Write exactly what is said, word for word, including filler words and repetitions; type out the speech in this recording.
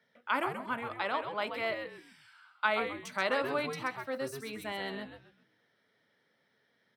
I don't want to. I don't like it. I try to avoid tech for this reason.